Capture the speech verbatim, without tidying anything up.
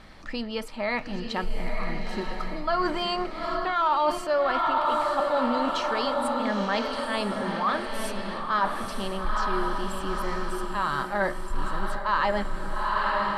previous hair and jumping onto the clothing. There are also, I think, a couple new traits and lifetime wants uh, pertaining to these seasons, uh, or seasons, uh, island